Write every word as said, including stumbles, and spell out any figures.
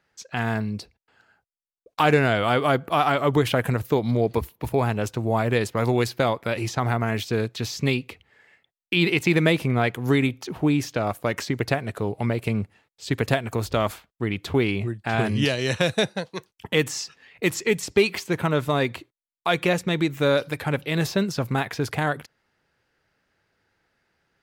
And I don't know. I I I wish I kind of thought more bef- beforehand as to why it is, but I've always felt that he somehow managed to just sneak. It's either making like really twee stuff, like super technical, or making super technical stuff really twee. Really and twee. Yeah, yeah. it's it's it speaks the kind of like, I guess maybe the the kind of innocence of Max's character.